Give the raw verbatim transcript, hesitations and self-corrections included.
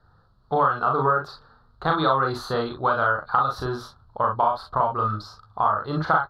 Or in other words, can we already say whether Alice's or Bob's problems are intractable